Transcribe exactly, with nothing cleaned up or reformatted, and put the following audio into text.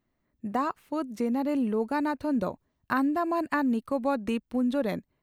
ᱫᱟᱜ ᱯᱷᱟᱹᱫᱽ ᱡᱮᱱᱟᱨᱮᱞ ᱞᱳᱜᱟᱱᱟᱛᱷᱚᱱ ᱫᱚ ᱟᱱᱫᱟᱢᱟᱱ ᱟᱨ ᱱᱤᱠᱳᱵᱚᱨ ᱫᱵᱤᱵᱽᱯᱩᱧᱡᱚ ᱨᱮᱱ